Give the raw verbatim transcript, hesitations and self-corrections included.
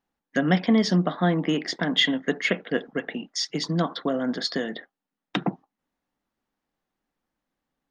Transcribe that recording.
The mechanism behind the expansion of the triplet repeats is not well understood.